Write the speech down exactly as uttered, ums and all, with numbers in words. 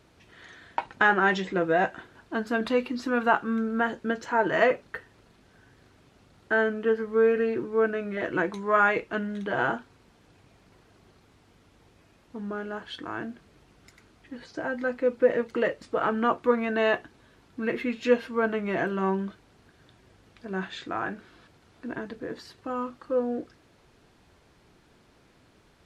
and I just love it. And so I'm taking some of that me metallic and just really running it like right under on my lash line, just to add like a bit of glitz, but I'm not bringing it, I'm literally just running it along the lash line. I'm going to add a bit of sparkle